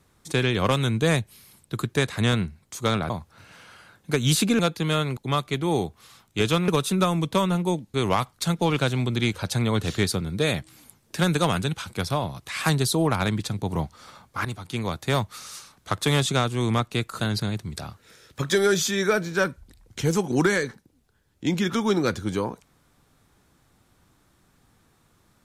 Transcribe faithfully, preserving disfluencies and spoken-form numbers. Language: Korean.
시대를 열었는데 또 그때 단연 두각을 나서 그러니까 이 시기를 같으면 고맙게도 예전을 거친 다음부터는 한국 락 창법을 가진 분들이 가창력을 대표했었는데 트렌드가 완전히 바뀌어서 다 이제 소울 알앤비 창법으로 많이 바뀐 것 같아요. 박정현 씨가 아주 음악계에 크다는 생각이 듭니다. 박정현 씨가 진짜 계속 오래 인기를 끌고 있는 것 같아요. 그죠?